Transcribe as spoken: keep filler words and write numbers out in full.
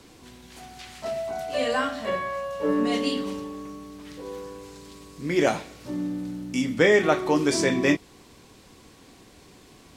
Y el ángel me dijo: mira y ve la condescendencia